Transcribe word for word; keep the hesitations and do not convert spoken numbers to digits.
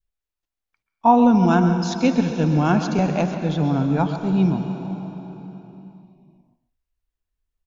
Alle moannen skitteret de moarnsstjer efkes oan 'e ljochte himel.